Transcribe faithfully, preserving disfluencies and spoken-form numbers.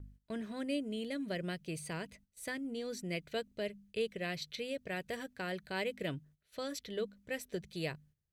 उन्होंने नीलम वर्मा के साथ सन न्यूज़ नेटवर्क पर एक राष्ट्रीय प्रातःकाल कार्यक्रम, फ़र्स्ट लुक प्रस्तुत किया।